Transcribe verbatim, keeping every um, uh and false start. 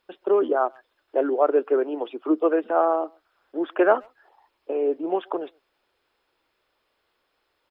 nuestro y, a, y al lugar del que venimos. Y fruto de esa búsqueda, eh, dimos con